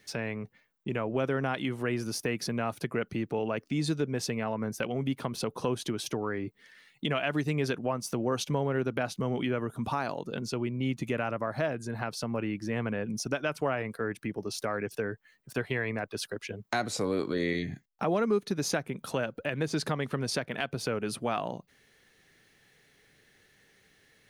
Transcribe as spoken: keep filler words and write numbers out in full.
saying, you know, whether or not you've raised the stakes enough to grip people. Like, these are the missing elements that when we become so close to a story, you know, everything is at once the worst moment or the best moment we've ever compiled. And so we need to get out of our heads and have somebody examine it. And so that, that's where I encourage people to start if they're if they're hearing that description. Absolutely. I want to move to the second clip, and this is coming from the second episode as well.